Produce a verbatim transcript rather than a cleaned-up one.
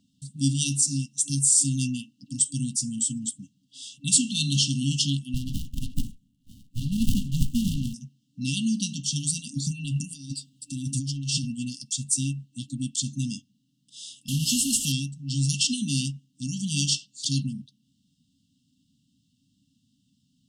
vyvíjet se, stát silnými a prosperujícími osobnostmi. Nejsou to jen naši rodiče a najednou tento přirozený ochranný prvek, který tvoří naše rodina a předci, jakoby před nimi. A může se stát, že začneme rovněž chřadnout.